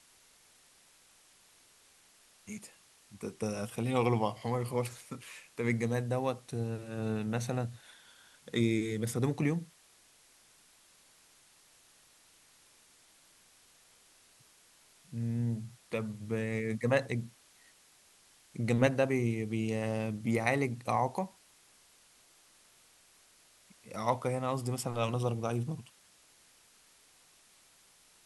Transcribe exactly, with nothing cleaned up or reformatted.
ايه ده؟ انت انت هتخليني اغلب على حماري خالص. طب الجماد دوت آه، مثلا إيه بستخدمه كل يوم؟ مم، طب آه، جماد الجماد ده بي بي آه، بيعالج إعاقة؟ إعاقة هنا قصدي مثلا لو نظرك ضعيف برضه.